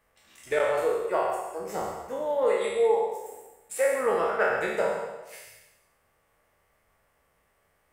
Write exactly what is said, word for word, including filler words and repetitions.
내가 가서 야 남순아 너 이거 센 불로만 하면 안 된다.